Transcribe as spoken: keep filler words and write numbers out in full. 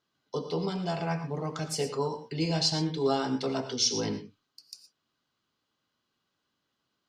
Otomandarrak borrokatzeko Liga Santua antolatu zuen.